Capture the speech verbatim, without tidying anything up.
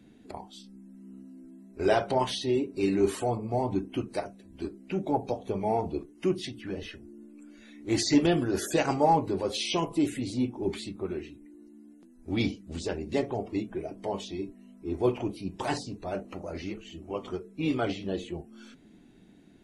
pense. La pensée est le fondement de tout acte, de tout comportement, de toute situation. Et c'est même le ferment de votre santé physique ou psychologique. Oui, vous avez bien compris que la pensée est votre outil principal pour agir sur votre imagination.